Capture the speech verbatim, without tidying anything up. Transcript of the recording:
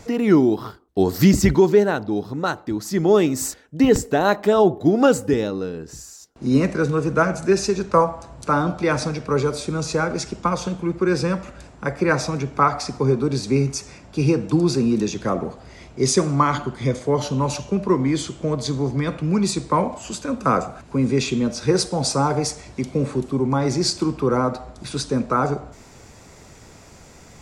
exterior. O vice-governador Matheus Simões destaca algumas delas. E entre as novidades desse edital está a ampliação de projetos financiáveis que passam a incluir, por exemplo, a criação de parques e corredores verdes que reduzem ilhas de calor. Esse é um marco que reforça o nosso compromisso com o desenvolvimento municipal sustentável, com investimentos responsáveis e com um futuro mais estruturado e sustentável.